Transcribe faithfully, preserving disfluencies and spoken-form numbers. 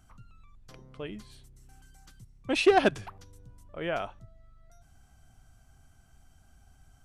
Please? My shed! Oh yeah.